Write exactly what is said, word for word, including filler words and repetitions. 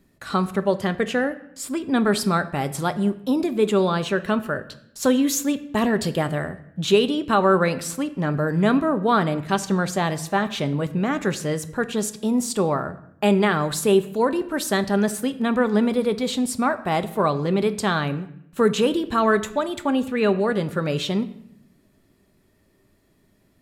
Comfortable temperature? Sleep Number smart beds let you individualize your comfort, so you sleep better together. J D Power ranks Sleep Number number one in customer satisfaction with mattresses purchased in-store. And now save forty percent on the Sleep Number limited edition smart bed for a limited time. For J D Power twenty twenty-three award information,